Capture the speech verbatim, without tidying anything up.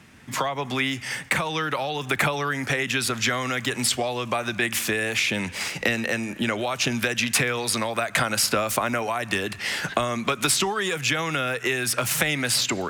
probably colored all of the coloring pages of Jonah getting swallowed by the big fish and, and, and you know, watching VeggieTales and all that kind of stuff. I know I did. Um, but the story of Jonah is a famous story.